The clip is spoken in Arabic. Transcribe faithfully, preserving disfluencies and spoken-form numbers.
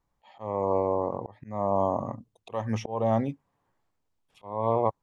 ف- واحنا كنت رايح مشوار يعني.